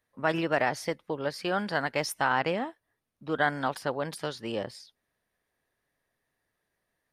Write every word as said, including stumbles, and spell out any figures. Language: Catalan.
Va alliberar set poblacions en aquesta àrea durant els següents dos dies.